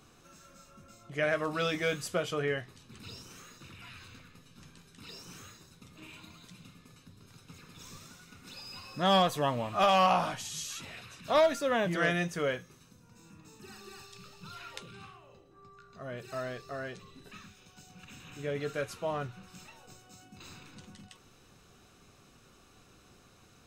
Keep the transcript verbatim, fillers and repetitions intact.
You gotta have a really good special here. No, that's the wrong one. Oh, shit. Oh, we still ran into you it. You ran into it. Alright, alright, alright. You gotta get that spawn.